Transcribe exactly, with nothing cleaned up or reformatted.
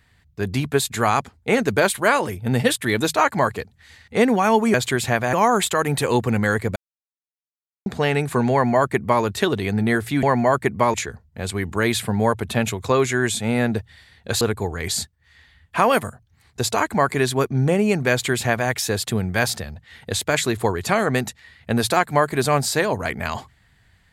the deepest drop, and the best rally in the history of the stock market. And while we investors have are starting to open America back, planning for more market volatility in the near future, more market volatility as we brace for more potential closures and a political race. However, the stock market is what many investors have access to invest in, especially for retirement, and the stock market is on sale right now.